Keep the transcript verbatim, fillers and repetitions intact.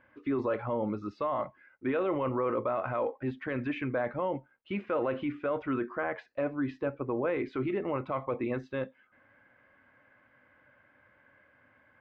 Feels Like Home is the song. The other one wrote about how his transition back home, he felt like he fell through the cracks every step of the way. So he didn't want to talk about the incident.